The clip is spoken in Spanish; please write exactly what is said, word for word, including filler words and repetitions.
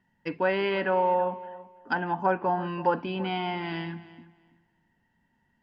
de cuero, a lo mejor con botines